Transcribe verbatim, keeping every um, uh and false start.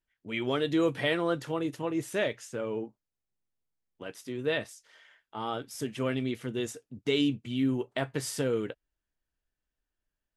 we want to do a panel in twenty twenty-six, so let's do this. Uh, so joining me for this debut episode